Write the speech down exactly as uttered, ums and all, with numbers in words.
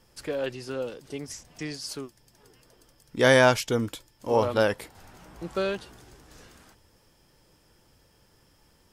diese Dings, dieses zu... Ja, ja, stimmt. Oh, ähm, lag. Umfeld.